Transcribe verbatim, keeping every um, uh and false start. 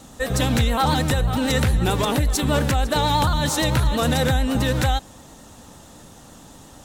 चमिहा जत्ने नवाहिच बरपदाश मनरंजता